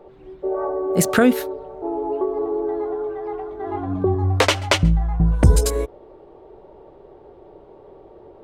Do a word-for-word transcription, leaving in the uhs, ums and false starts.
is proof.